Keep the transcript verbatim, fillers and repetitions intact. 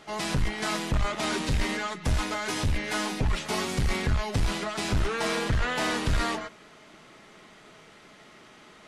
Novinha danadinha, danadinha, gostosinha, usa